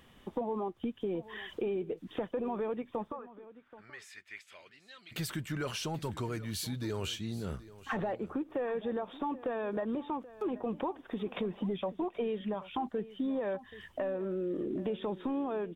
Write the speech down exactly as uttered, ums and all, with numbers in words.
chanson romantique et, et certainement Véronique Sanson. Mais c'est extraordinaire. Mais qu'est-ce que tu leur chantes en Corée du Sud et en Chine? Ah bah écoute, euh, je leur chante euh, bah, mes chansons, mes compos, parce que j'écris aussi des chansons, et je leur chante aussi euh, euh, des chansons euh,